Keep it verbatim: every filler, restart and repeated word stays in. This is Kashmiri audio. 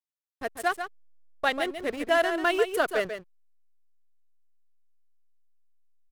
ہتسا پننین خریدارن ما یہ ژۄپین۔